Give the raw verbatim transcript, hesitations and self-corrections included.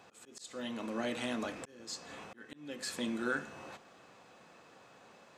the fifth string on the right hand like this, your index finger